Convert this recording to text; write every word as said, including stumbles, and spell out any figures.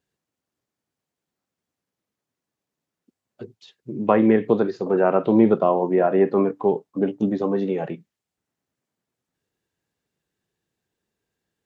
अच्छा, भाई मेरे को तो नहीं समझ आ रहा, तुम ही बताओ अभी यार, ये तो मेरे को बिल्कुल भी समझ नहीं आ रही।